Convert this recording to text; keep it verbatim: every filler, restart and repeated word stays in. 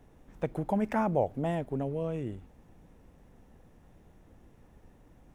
แต่กูก็ไม่กล้าบอกแม่กูนะเว้ย